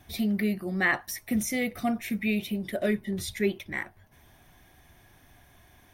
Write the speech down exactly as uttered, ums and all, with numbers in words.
Google Maps, consider contributing to OpenStreetMap.